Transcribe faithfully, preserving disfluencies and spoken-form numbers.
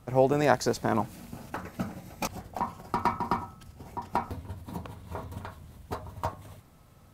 Holding the access panel.